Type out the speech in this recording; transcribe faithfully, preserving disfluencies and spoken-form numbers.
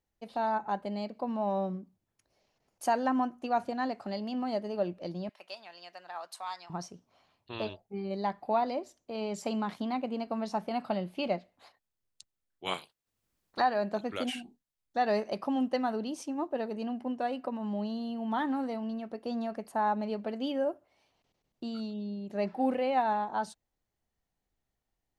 empieza a tener como charlas motivacionales con él mismo, ya te digo, el, el niño es pequeño, el niño tendrá ocho años o así, eh, Mm, eh, las cuales eh, se imagina que tiene conversaciones con el Führer. wow, Claro, qué entonces tiene, flash. claro, es, es como un tema durísimo, pero que tiene un punto ahí como muy humano de un niño pequeño que está medio perdido y recurre a, a su